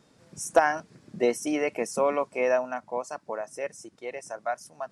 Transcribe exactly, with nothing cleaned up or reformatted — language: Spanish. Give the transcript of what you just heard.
Stan decide que solo queda una cosa por hacer si quiere salvar su matrimonio.